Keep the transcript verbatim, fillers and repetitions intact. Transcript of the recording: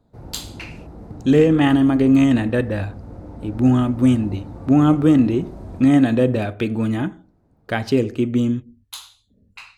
Lee mene ma ginen adada i bunga bwindi bunga bwindi nen adada pi gunya kacel ki bim.